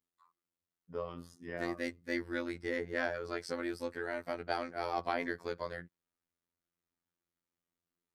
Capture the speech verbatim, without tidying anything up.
Those, yeah. They, they they really did, yeah. It was like somebody was looking around and found a, bound, uh, a binder clip on their